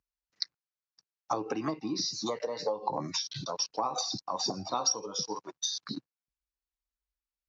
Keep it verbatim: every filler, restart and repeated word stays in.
Al primer pis hi ha tres balcons, dels quals el central sobresurt més.